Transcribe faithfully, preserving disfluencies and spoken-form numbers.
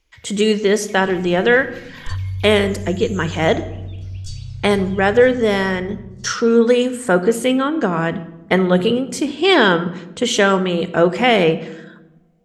to do this, that, or the other, and I get in my head. And rather than truly focusing on God and looking to Him to show me, okay,